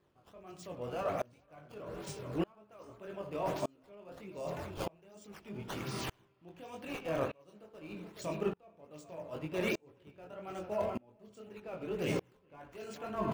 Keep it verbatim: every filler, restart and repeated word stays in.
ମାଂସ ବଜାର ଆଦି କାର୍ଯ୍ୟର ଗୁଣବତ୍ତା ଉପରେ ମଧ୍ୟ ଅଞ୍ଚଳବାସୀଙ୍କ ସନ୍ଦେହ ସୃଷ୍ଟି ହୋଇଛି। ମୁଖ୍ୟମନ୍ତ୍ରୀ ଏହାର ତଦନ୍ତ କରି ସମ୍ପୃକ୍ତ ପଦସ୍ଥ ଅଧିକାରୀ ଓ ଠିକାଦାରମାନଙ୍କ ମଧୁଚନ୍ଦ୍ରିକା ବିରୋଧରେ କାର୍ଯ୍ୟାନୁଷ୍ଠାନ